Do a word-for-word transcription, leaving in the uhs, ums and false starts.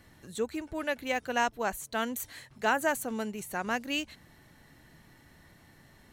जोखिमपूर्ण क्रियाकलाप वा स्टन्ट्स, गाँजा सम्बन्धी सामग्री,